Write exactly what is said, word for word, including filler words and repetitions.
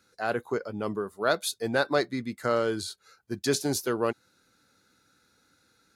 adequate a number of reps. And that might be because the distance they're running